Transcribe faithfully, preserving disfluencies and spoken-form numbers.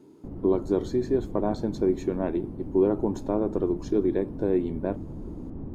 L'exercici es farà sense diccionari i podrà constar de traducció directa i inversa.